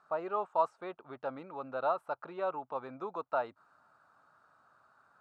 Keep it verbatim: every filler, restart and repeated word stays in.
Pyrophosphate vitamin ಒಂದರ ಸಕ್ರಿಯ ರೂಪವೆಂದು ಗೊತ್ತಾಯಿತು.